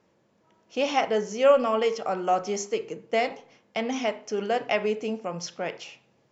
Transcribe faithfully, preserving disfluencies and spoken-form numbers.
he had a zero knowledge on logistic then and had to learn everything from scratch